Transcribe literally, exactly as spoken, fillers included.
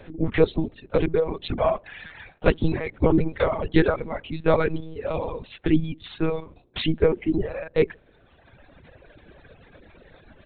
účastníci. Tady byl třeba tatínek, maminka, děda, nebo nějaký vzdálený uh, strýc, uh, přítelkyně, ex.